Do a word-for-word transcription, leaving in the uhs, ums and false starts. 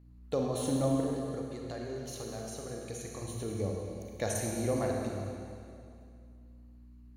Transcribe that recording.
Tomó su nombre del propietario del solar sobre el que se construyó, Casimiro Martín.